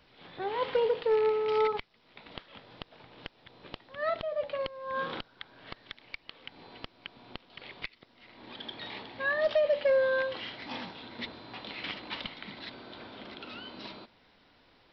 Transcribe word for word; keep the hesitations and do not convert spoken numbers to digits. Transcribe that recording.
Hi, pretty girl. Hi, pretty girl. Hi, pretty girl.